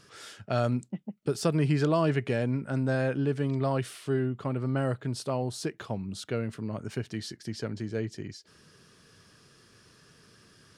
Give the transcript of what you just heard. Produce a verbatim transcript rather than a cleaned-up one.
Um, but suddenly he's alive again, and they're living life through kind of American-style sitcoms going from like the fifties, sixties, seventies, eighties.